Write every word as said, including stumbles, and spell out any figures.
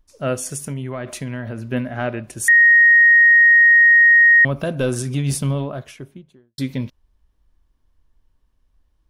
a system U I tuner has been added to. What that does is give you some little extra features. You can